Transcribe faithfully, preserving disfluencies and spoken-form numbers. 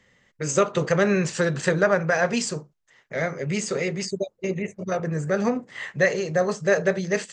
بالظبط. وكمان في في بلبن بقى بيسو. تمام. بيسو ايه بيسو ده ايه بيسو بقى بالنسبه لهم. ده ايه ده بص ده ده بيلف